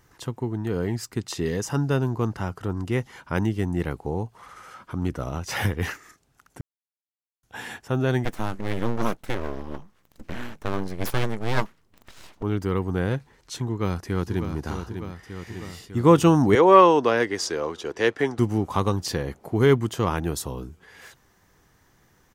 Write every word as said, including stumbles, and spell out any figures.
첫 곡은요, 여행 스케치에 산다는 건 다 그런 게 아니겠니라고 합니다. 잘 산다는 게 다 그냥 이런 것 같아요. 다방지기 소연이고요. 오늘도 여러분의 친구가 되어드립니다. 이거 좀 외워놔야겠어요. 그죠? 대팽두부 과강책 고해부처 안여선.